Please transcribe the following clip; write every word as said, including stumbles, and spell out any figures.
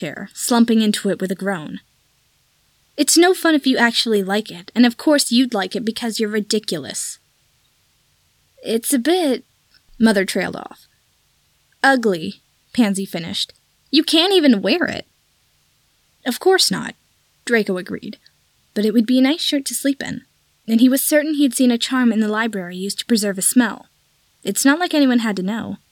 chair, slumping into it with a groan. It's no fun if you actually like it, and of course you'd like it because you're ridiculous. It's a bit... Mother trailed off. Ugly, Pansy finished. You can't even wear it. Of course not, Draco agreed, but it would be a nice shirt to sleep in, and he was certain he'd seen a charm in the library used to preserve a smell. It's not like anyone had to know.